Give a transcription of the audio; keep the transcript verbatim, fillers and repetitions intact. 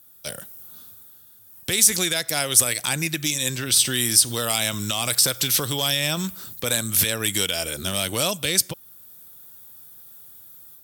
there. Basically, that guy was like, I need to be in industries where I am not accepted for who I am, but am very good at it. And they're like, well, baseball.